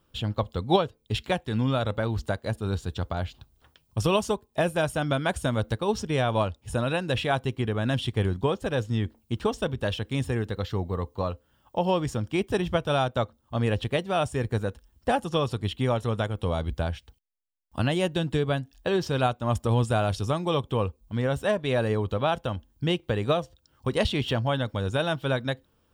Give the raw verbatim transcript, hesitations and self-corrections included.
sem kaptak gólt, és kettő nullára behúzták ezt az összecsapást. Az olaszok ezzel szemben megszenvedtek Ausztriával, hiszen a rendes játékidőben nem sikerült gólt szerezniük, így hosszabbításra kényszerültek a sógorokkal, ahol viszont kétszer is betaláltak, amire csak egy válasz érkezett, tehát az olaszok is kiharcolták a továbbjutást. A negyeddöntőben először láttam azt a hozzáállást az angoloktól, amire az é bé eleje óta vártam, mégpedig azt, hogy esélyt sem hagynak majd az ellenfeleknek,